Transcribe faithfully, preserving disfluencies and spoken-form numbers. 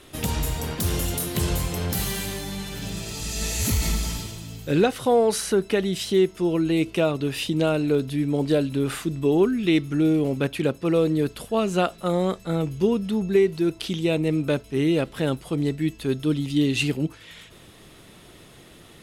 La France qualifiée pour les quarts de finale du mondial de football. Les Bleus ont battu la Pologne trois à un. Un beau doublé de Kylian Mbappé après un premier but d'Olivier Giroud.